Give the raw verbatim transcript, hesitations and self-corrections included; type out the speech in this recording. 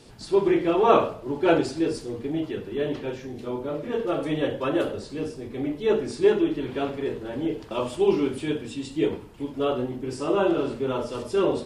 Сфабриковав руками Следственного комитета, я не хочу никого конкретно обвинять, понятно, Следственный комитет, исследователи конкретно, они обслуживают всю эту систему. Тут надо не персонально разбираться, а в целом